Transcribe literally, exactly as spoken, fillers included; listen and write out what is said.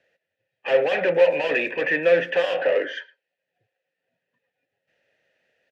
I wonder what Molly put in those tacos.